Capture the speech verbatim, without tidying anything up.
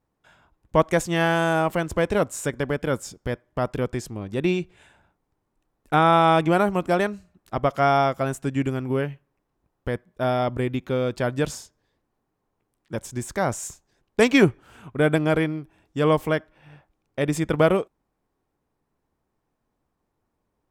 podcastnya Fans Patriots, Sekte Patriots, Pet- Patriotisme. Jadi uh, gimana menurut kalian? Apakah kalian setuju dengan gue? Pet, uh, Brady ke Chargers? Let's discuss. Thank you udah dengerin Yellow Flag edisi terbaru.